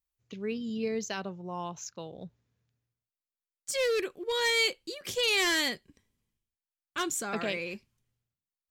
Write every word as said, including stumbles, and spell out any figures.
three years out of law school. Dude, what? You can't. I'm sorry. Okay.